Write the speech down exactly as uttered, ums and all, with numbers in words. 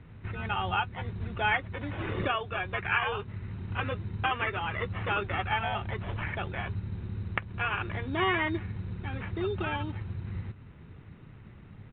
it all up, and you guys, it is so good. Like I, I'm a, oh my god, it's so good. I don't know, it's so good. Um, and then I was thinking.